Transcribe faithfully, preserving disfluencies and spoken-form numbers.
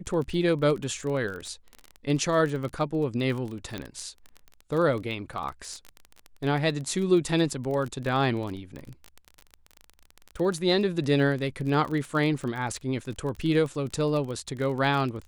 torpedo boat destroyers, in charge of a couple of naval lieutenants, thorough gamecocks, and I had the two lieutenants aboard to dine one evening. Towards the end of the dinner, they could not refrain from asking if the torpedo flotilla was to go round with